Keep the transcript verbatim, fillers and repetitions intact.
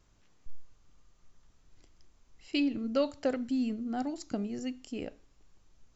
фильм доктор бин на русском языке